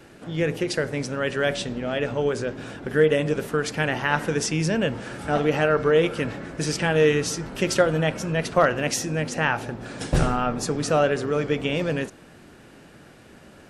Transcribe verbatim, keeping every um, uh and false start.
You got to kickstart things in the right direction. You know, Idaho was a, a great end to the first kind of half of the season, and now that we had our break, and this is kind of kickstarting the next next part, the next next half, and um, so we saw that as a really big game, and it's.